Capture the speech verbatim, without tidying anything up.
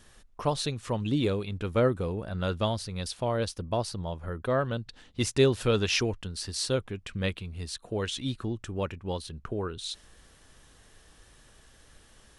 Crossing from Leo into Virgo and advancing as far as the bosom of her garment, he still further shortens his circuit, making his course equal to what it was in Taurus.